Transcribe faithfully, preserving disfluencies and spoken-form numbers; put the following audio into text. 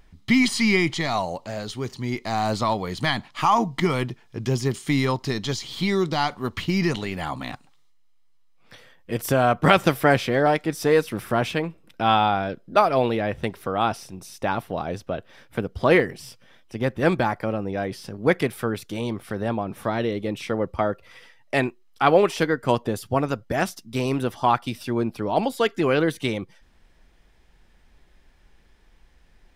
B C H L is with me as always. Man, how good does it feel to just hear that repeatedly now, man? It's a breath of fresh air, I could say. It's refreshing. Uh, not only, I think, for us and staff-wise, but for the players to get them back out on the ice. A wicked first game for them on Friday against Sherwood Park. And I won't sugarcoat this. One of the best games of hockey through and through, almost like the Oilers game.